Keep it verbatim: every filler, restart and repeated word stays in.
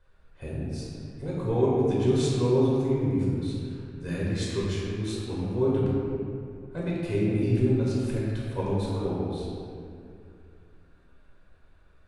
Hence, in a court with the just laws within reasons, their destruction was unavoidable, and it came even as effect follows cause.